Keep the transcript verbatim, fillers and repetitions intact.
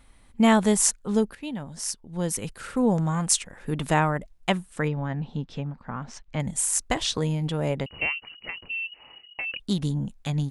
Now this Locrinos was a cruel monster who devoured everyone he came across, and especially enjoyed eating any